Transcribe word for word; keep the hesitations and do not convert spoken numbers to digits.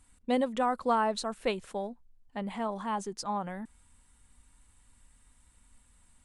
Men of dark lives are faithful, and hell has its honor.